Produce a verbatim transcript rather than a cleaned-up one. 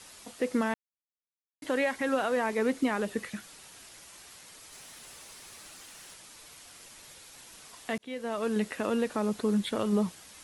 اتفق معاك. طريقة حلوة قوي عجبتني على فكرة. اكيد هقولك هقولك على طول ان شاء الله.